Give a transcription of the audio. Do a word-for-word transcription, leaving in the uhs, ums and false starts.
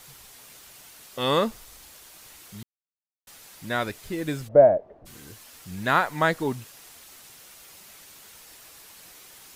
Uh? Now the kid is back. Not Michael